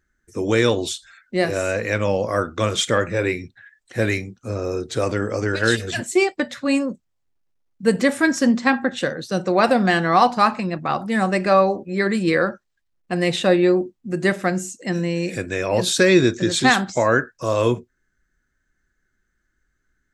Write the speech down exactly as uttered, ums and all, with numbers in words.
the whales, yes. uh, you know, are going to start heading heading uh, to other other but areas. You can see it between the difference in temperatures that the weathermen are all talking about. You know, they go year to year and they show you the difference in the... And they all in, say that this is part of